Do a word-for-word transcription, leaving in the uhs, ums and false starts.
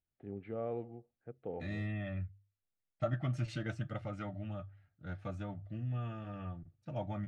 Tem um diálogo, retorna. É, sabe quando você chega assim para fazer alguma, é, fazer alguma, sei lá, alguma